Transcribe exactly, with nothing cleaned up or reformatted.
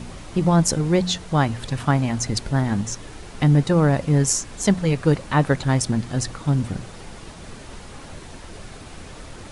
He wants a rich wife to finance his plans, and Medora is simply a good advertisement as a convert.